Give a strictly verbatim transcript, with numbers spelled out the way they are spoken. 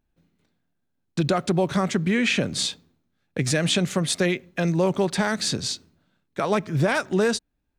Deductible contributions, exemption from state and local taxes. Got like that list